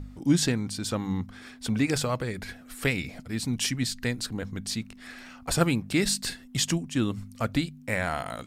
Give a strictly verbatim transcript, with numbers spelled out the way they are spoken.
udsendelse, som, som ligger så op af et fag, og det er sådan typisk dansk matematik. Og så har vi en gæst i studiet, og det er